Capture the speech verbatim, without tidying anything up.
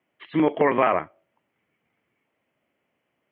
Ur tettmuqquleḍ ara.